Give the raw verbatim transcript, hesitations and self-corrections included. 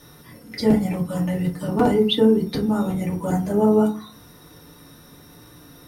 by'Abanyarwanda bikaba aribyo bituma Abanyarwanda baba